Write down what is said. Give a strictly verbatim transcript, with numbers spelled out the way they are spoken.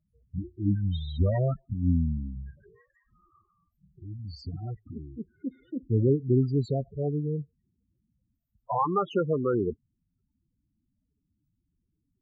Exactly. Exactly. So what, what is this app called again? Oh, I'm not sure if I'm ready to